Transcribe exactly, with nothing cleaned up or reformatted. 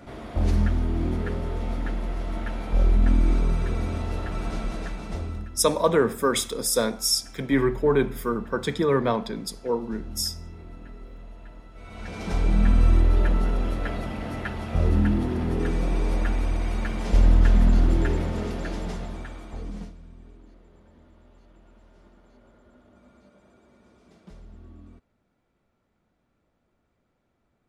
Some other first ascents could be recorded for particular mountains or routes.